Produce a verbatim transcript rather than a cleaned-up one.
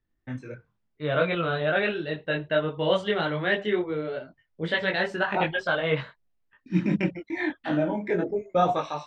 ده. يا راجل يا راجل، انت انت بتبوظ لي معلوماتي وب... وشكلك عايز تضحك الناس عليا. انا ممكن اكون بقى صحح